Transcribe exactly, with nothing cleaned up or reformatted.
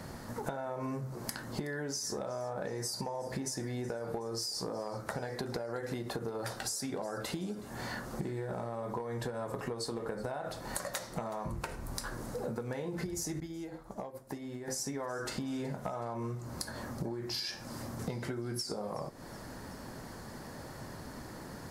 Um, here's uh, a small P C B that was uh, connected directly to the C R T. We are going to have a closer look at that. Um, the main P C B of the C R T, um, which includes uh,